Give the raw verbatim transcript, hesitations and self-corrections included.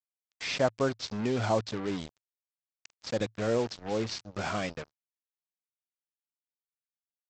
"Shepherds knew how to read," said a girl's voice behind him.